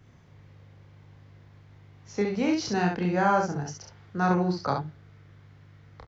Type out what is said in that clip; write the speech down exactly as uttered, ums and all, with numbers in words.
сердечная привязанность на русском